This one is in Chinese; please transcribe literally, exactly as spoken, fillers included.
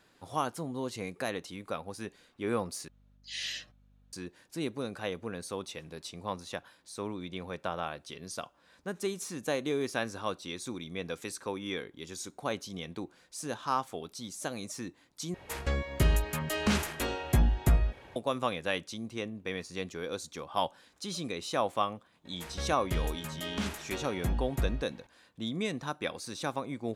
花了这么多钱盖了体育馆或是游泳池，这也不能开也不能收钱的情况之下，收入一定会大大的减少。那这一次在六月三十号结束里面的 fiscal year， 也就是会计年度，是哈佛继上一次今官方也在今天北美时间九月二十九号寄信给校方以及校友以及学校员工等等的，里面他表示校方预估